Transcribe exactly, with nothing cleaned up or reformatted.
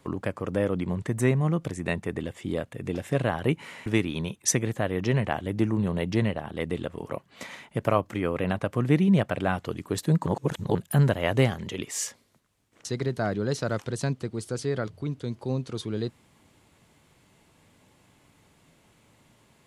Luca Cordero di Montezemolo, presidente della Fiat e della Ferrari, Polverini, segretaria generale dell'Unione Generale del Lavoro. E proprio Renata Polverini ha parlato di questo incontro con Andrea De Angelis. Segretario, lei sarà presente questa sera al quinto incontro sulle lettere